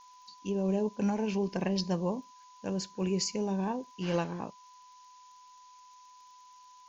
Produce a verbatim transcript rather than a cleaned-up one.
i veureu que no resulta res de bo de l'espoliació legal i il·legal.